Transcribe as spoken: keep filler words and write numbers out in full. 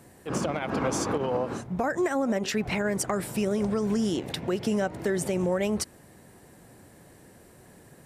Kids don't have to miss school. Barton Elementary parents are feeling relieved, waking up Thursday morning to